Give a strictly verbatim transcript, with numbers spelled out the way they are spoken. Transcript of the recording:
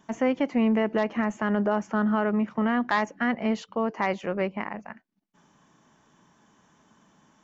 کسایی که تو این وبلاگ هستن و داستان‌ها رو میخونن قطعاً عشق و تجربه کردن.